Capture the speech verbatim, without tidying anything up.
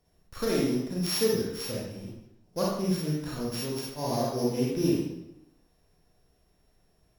Pray consider, said he, what these new counsels are or may be.